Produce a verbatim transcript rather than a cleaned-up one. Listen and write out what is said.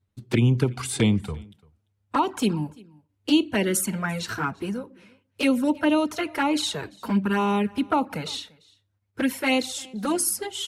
trinta por cento. Ótimo! E para ser mais rápido, eu vou para outra caixa comprar pipocas. Preferes doces